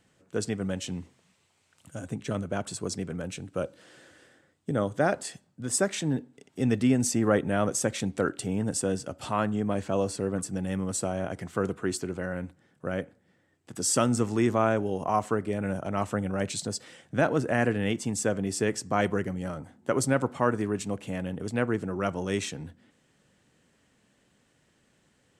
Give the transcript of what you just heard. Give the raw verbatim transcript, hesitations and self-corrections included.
Doesn't even mention, I think John the Baptist wasn't even mentioned, but you know, that the section in the D and C right now, that's section thirteen, that says, upon you, my fellow servants, in the name of Messiah, I confer the priesthood of Aaron, right? That the sons of Levi will offer again an, an offering in righteousness. That was added in eighteen seventy-six by Brigham Young. That was never part of the original canon. It was never even a revelation.